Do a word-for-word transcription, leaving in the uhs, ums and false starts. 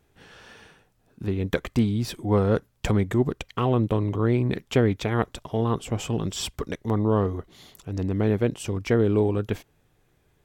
The inductees were Tommy Gilbert, Alan Don Green, Jerry Jarrett, Lance Russell and Sputnik Monroe. And then the main event saw Jerry Lawler defeat